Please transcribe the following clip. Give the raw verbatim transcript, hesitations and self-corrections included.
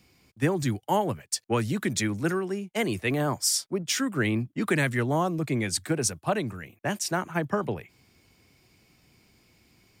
They'll do all of it, while you can do literally anything else. With TruGreen, you can have your lawn looking as good as a putting green. That's not hyperbole.